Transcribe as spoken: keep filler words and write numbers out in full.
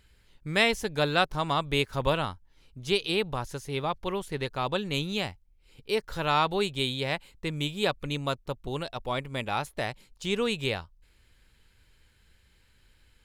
में इस गल्ला थमां बेखबर आं जे एह् बस्स सेवा भरोसे दे काबल नेईं ऐ। एह् खराब होई गेई ऐ ते मिगी अपनी म्हत्तवपूर्ण ऐपोआइंटमैंट आस्तै चिर होई गेआ!